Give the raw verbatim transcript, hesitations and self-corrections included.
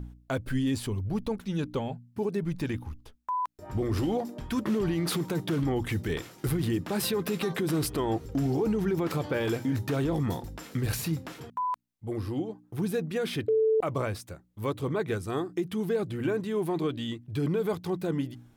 Appuyez sur le bouton clignotant pour débuter l'écoute. Bonjour, toutes nos lignes sont actuellement occupées. Veuillez patienter quelques instants ou renouveler votre appel ultérieurement. Merci. Bonjour, vous êtes bien chez à Brest. Votre magasin est ouvert du lundi au vendredi de neuf heures trente à midi.